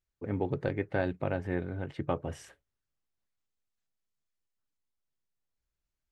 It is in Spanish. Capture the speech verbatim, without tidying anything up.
En Bogotá, ¿qué tal para hacer salchipapas?